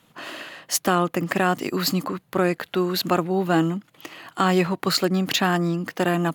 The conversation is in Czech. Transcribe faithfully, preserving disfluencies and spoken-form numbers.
Stál tenkrát i u vzniku projektu S barvou ven a jeho posledním přáním, které